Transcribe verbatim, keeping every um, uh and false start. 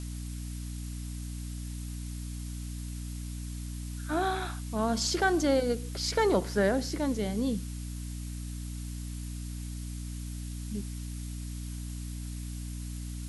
아, 시간제, 시간이 없어요? 시간 제한이?